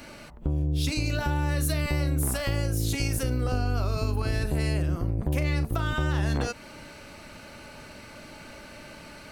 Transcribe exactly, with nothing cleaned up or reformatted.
She lies and says she's in love with him. Can't find a